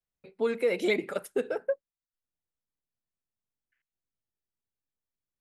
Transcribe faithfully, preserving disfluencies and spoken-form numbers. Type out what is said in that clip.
Pulque de clérigos.